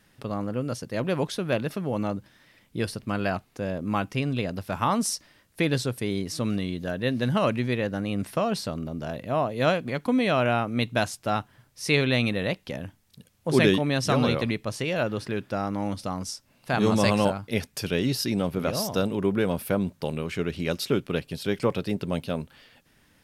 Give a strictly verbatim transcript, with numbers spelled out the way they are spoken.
på ett annorlunda sätt. Jag blev också väldigt förvånad just att man lät eh, Martin leda, för hans filosofi som ny där, den, den hörde vi redan inför söndagen där. Ja, jag, jag kommer göra mitt bästa, se hur länge det räcker. Och, och sen det, kommer jag sannolikt ja, ja. bli passerad och sluta någonstans femma, jo, sexa. Han har ett race innanför västen ja. och då blev man femtonde och körde helt slut på däcken. Så det är klart att inte man kan